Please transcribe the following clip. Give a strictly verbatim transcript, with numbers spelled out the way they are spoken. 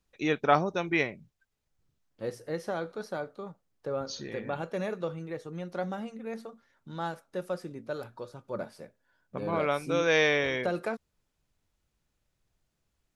Y el trabajo también. Es exacto, exacto. Te, va- Sí. te vas a tener dos ingresos. Mientras más ingresos, más te facilitan las cosas por hacer. De Estamos verdad. hablando Si en de tal caso,